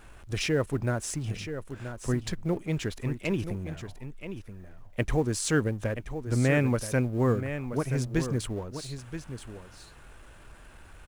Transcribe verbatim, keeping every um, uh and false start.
The sheriff would not see him, sheriff would not for he took no interest in anything, no interest in anything now, and told his servant that his the man must send word what his business was. What his business was.